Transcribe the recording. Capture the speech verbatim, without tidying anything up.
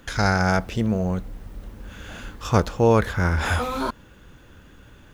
ครับพี่โมดขอโทษค่ะ